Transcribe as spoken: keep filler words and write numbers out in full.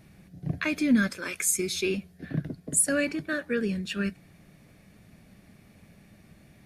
I do not like sushi, so I did not really enjoy